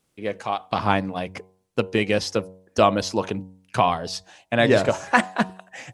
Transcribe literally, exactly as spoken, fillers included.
you get caught behind like the biggest of dumbest looking cars. And I yes. just go,